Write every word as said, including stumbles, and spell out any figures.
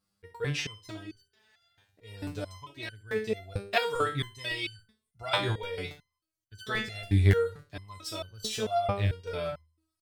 a great show tonight, and uh, hope you had a great day, whatever your day brought your way. It's great to have you here, and let's uh, let's chill out and uh,